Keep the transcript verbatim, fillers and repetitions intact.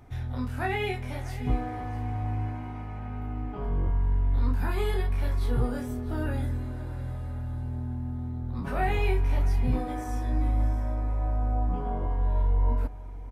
I'm praying to catch me. I'm praying to catch you whispering. I'm praying to catch me listening.